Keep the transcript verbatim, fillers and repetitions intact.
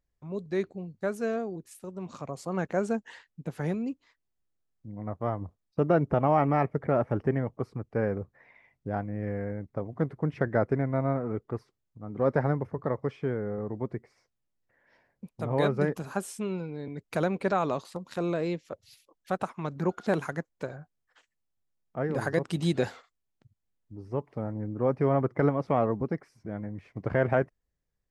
العمود ده يكون كذا وتستخدم خرسانة كذا. انت فاهمني؟ انا فاهمه. تصدق انت نوعا ما على فكره قفلتني من القسم بتاعي ده. يعني انت ممكن تكون شجعتني ان انا انقل القسم. انا دلوقتي حاليا بفكر اخش روبوتكس، انت اللي هو بجد زي. انت حاسس ان إن الكلام كده على اقسام خلى ايه ف- ف- فتح مدركة لحاجات، ايوه لحاجات بالظبط. جديدة. بالظبط يعني دلوقتي وانا بتكلم اصلا على الروبوتكس، يعني مش متخيل حياتي